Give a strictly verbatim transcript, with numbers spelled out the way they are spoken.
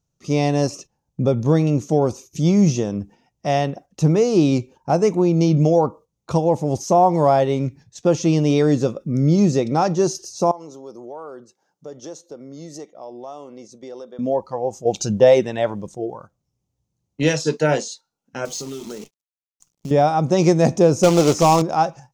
pianist, but bringing forth fusion. And to me, I think we need more colorful songwriting, especially in the areas of music, not just songs with words, but just the music alone needs to be a little bit more colorful today than ever before. Yes, it does. Absolutely. Yeah, I'm thinking that uh, some of the songs, I,